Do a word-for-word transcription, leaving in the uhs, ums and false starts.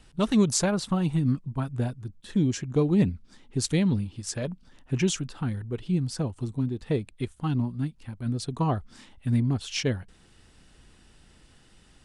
Nothing would satisfy him but that the two should go in. His family, he said, had just retired, but he himself was going to take a final nightcap and a cigar, and they must share it.